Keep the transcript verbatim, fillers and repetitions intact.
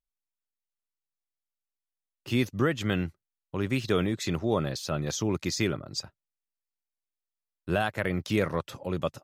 Keith Bridgman oli vihdoin yksin huoneessaan ja sulki silmänsä. Lääkärin kierrot olivat